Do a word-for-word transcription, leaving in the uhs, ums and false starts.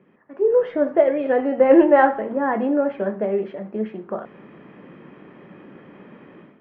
I didn't know she was that rich until then. Then I was like, yeah, I didn't know she was that rich until she got